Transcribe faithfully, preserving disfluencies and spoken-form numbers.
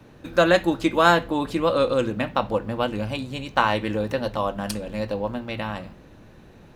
ตอนแรกกูคิดว่ากูคิดว่าเออเออหรือแม่งปรับบทไหมวะหรือให้ยี่นี่ตายไปเลยตั้งแต่ตอนนั้นเหนือเลยแต่ว่าแม่งไม่ได้